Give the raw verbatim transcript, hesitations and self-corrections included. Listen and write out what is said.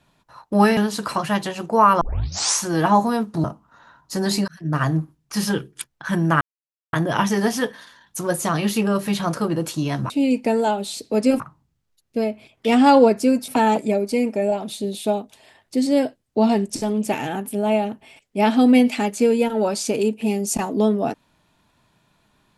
我也真的是考试还真是挂了次，然后后面补，真的是一个很难，就是很难难的，而且但是怎么讲，又是一个非常特别的体验吧。去跟老师，我就对，然后我就发邮件给老师说，就是我很挣扎啊之类啊，然后后面他就让我写一篇小论文。